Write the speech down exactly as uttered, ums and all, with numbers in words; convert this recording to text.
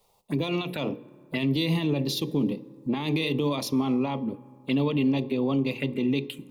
E ngal natal en jehi hen ladde sukkunde nangue e dow asman labɗo ina waɗi nagge wonge hedde lekki